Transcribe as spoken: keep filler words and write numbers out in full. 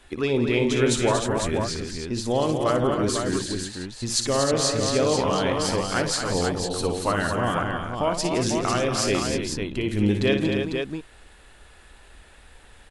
And dangerous walker is, his long vibrant whiskers, his scars, his yellow eyes, so ice cold, so fire hot, haughty as the eye of Satan, gave him the deadly